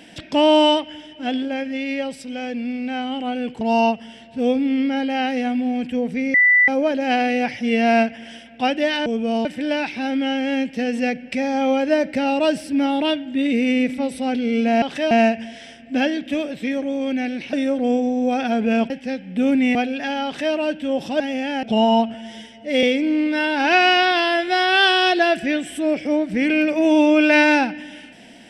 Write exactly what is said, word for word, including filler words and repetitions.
الذي يصلى النار الكبرى ثم لا يموت فيها ولا يحيا قد أفلح من تزكى وذكر اسم ربه فصلى بل تؤثرون الخير وأبقى الدنيا والآخرة خير إن هذا لفي الصحف الأولى